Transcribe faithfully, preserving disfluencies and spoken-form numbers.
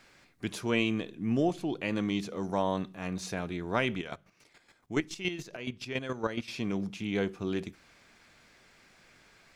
between mortal enemies Iran and Saudi Arabia, which is a generational geopolitical